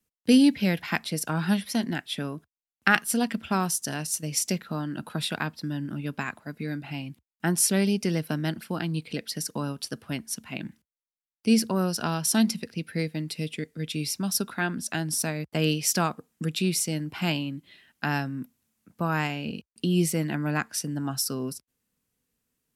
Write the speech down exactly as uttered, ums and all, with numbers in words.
P U period patches are one hundred percent natural, act like a plaster so they stick on across your abdomen or your back wherever you're in pain, and slowly deliver menthol and eucalyptus oil to the points of pain. These oils are scientifically proven to d- reduce muscle cramps, and so they start reducing pain um, by easing and relaxing the muscles.